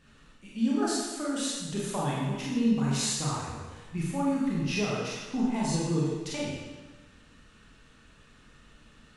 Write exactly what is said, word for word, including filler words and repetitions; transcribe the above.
You must first define what you mean by style before you can judge who has a good tape.